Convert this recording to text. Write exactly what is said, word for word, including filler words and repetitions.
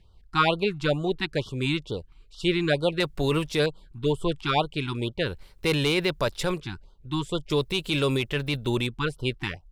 कारगिल जम्मू ते कश्मीर च श्रीनगर दे पूर्व च दो सौ चार किलोमीटर ते लेह दे पच्छम च दो सौ चौत्ती किलोमीटर दी दूरी पर स्थित ऐ।